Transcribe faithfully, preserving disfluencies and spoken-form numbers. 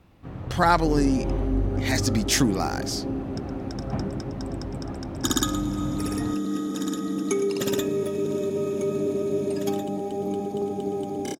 probably has to be True Lies.